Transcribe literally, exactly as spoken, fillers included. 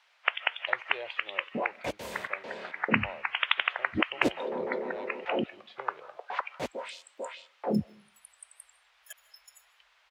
As the astronaut walked into the foundation pod, it transformed into an agricultural material.